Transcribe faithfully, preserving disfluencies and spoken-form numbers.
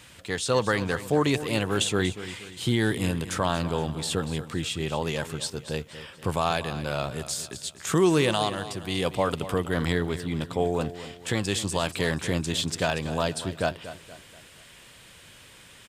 Are celebrating their fortieth anniversary here in the Triangle, and we certainly appreciate all the efforts that they provide. And uh, it's it's truly an honor to be a part of the program here with you, Nicole, and Transitions Life Care and Transitions Guiding Lights. We've got